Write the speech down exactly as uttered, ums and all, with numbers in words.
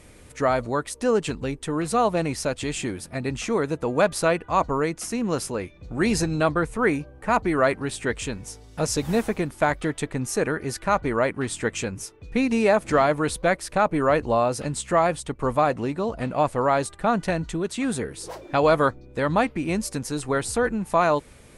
Drive works diligently to resolve any such issues and ensure that the website operates seamlessly. Reason number three, copyright restrictions. A significant factor to consider is copyright restrictions. P D F Drive respects copyright laws and strives to provide legal and authorized content to its users. However, there might be instances where certain file